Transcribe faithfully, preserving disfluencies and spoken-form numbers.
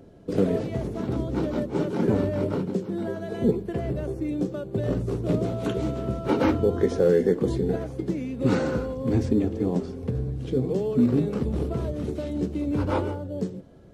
Otra vez. ¿Vos qué sabés de cocinar? Me enseñaste vos. ¿Yo? Uh-huh.